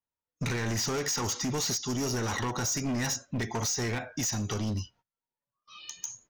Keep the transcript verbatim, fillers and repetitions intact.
Realizó exhaustivos estudios de las rocas ígneas de Córcega y Santorini.